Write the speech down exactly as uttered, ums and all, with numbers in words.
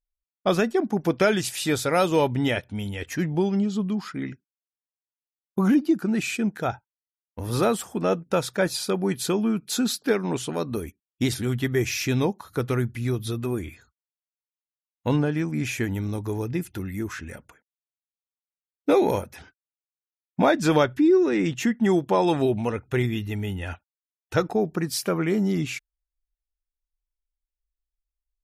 А затем попытались все сразу обнять меня, чуть было не задушили. Погляди-ка на щенка. В засуху надо таскать с собой целую цистерну с водой, если у тебя щенок, который пьет за двоих. Он налил еще немного воды в тулью шляпы. Ну вот. Мать завопила и чуть не упала в обморок при виде меня. Такого представления еще